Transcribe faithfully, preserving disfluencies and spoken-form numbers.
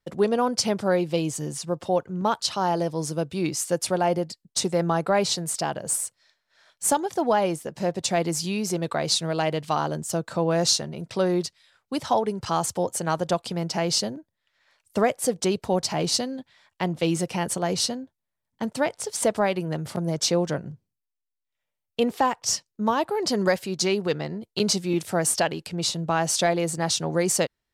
that women on temporary visas report much higher levels of abuse that's related to their migration status. Some of the ways that perpetrators use immigration-related violence or coercion include withholding passports and other documentation, threats of deportation and visa cancellation, and threats of separating them from their children. In fact, migrant and refugee women interviewed for a study commissioned by Australia's National Research